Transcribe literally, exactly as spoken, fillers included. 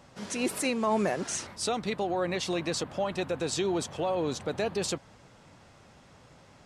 D C moment. Some people were initially disappointed that the zoo was closed, but that disappointment